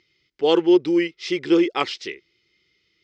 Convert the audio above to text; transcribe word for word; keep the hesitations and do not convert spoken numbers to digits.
পর্ব দুই শীঘ্রই আসছে।